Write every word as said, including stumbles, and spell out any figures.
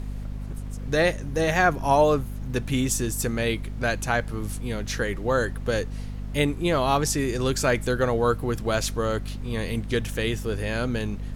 they they have all of the pieces to make that type of, you know, trade work. But and you know, obviously it looks like they're going to work with Westbrook, you know, in good faith with him, and